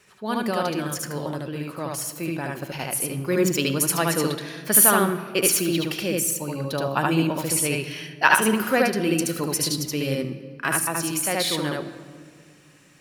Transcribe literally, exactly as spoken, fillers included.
One Guardian article on a Blue Cross food bank for pets in Grimsby was titled, "For some, it's feed your kids or your dog." I mean, obviously, that's an incredibly difficult position to be in. As, as you said, Shauna,